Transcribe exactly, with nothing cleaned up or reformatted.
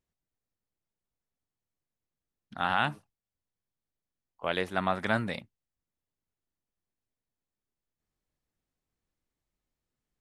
Ajá. ¿Cuál es la más grande?